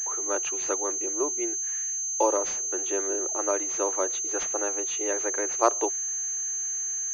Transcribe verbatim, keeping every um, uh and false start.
meczu z Zagłębiem Lubin oraz będziemy analizować i zastanawiać się, jak zagrać z Wartą.